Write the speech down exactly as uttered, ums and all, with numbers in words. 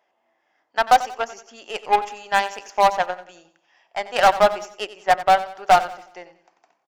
Number sequence is T eight zero three nine six four seven V, and date of birth is eighth December two thousand fifteen.